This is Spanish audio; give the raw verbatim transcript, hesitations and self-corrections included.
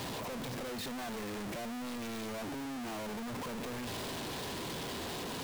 cortes tradicionales de carne vacuna o algunos cortes